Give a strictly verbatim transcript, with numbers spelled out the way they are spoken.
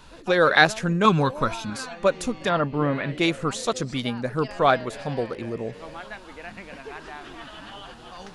Claire asked her no more questions, but took down a broom and gave her such a beating that her pride was humbled a little.